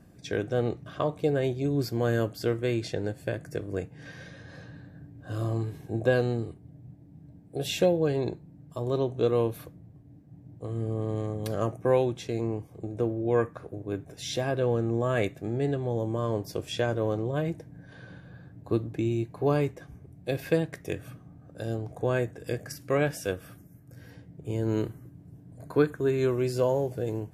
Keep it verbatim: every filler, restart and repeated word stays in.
then how can I use my observation effectively? Um, then showing a little bit of um, approaching the work with shadow and light, minimal amounts of shadow and light, could be quite effective and quite expressive in quickly resolving